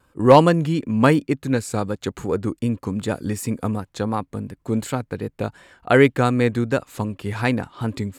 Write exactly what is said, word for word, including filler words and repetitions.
ꯔꯣꯃꯥꯟꯒꯤ ꯃꯩ ꯏꯠꯇꯨꯅ ꯁꯥꯕ ꯆꯐꯨ ꯑꯗꯨ ꯏꯪ ꯀꯨꯝꯖꯥ ꯂꯤꯁꯤꯡ ꯑꯃ ꯆꯃꯥꯄꯟ ꯀꯨꯟꯊ꯭ꯔꯥ ꯇꯔꯦꯠꯇ ꯑꯔꯤꯀꯥꯃꯦꯗꯨꯗ ꯐꯪꯈꯤ ꯍꯥꯏꯅ ꯍꯟꯇꯤꯡꯇꯟ